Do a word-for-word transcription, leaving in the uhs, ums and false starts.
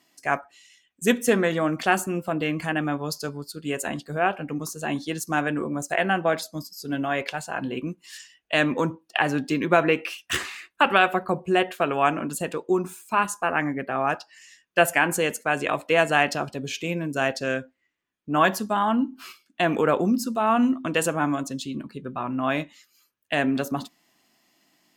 Es gab siebzehn Millionen Klassen, von denen keiner mehr wusste, wozu die jetzt eigentlich gehört. Und du musstest eigentlich jedes Mal, wenn du irgendwas verändern wolltest, musstest du eine neue Klasse anlegen. Ähm, und also den Überblick hat man einfach komplett verloren. Und es hätte unfassbar lange gedauert, das Ganze jetzt quasi auf der Seite, auf der bestehenden Seite neu zu bauen ähm, oder umzubauen. Und deshalb haben wir uns entschieden, okay, wir bauen neu. Ähm, das macht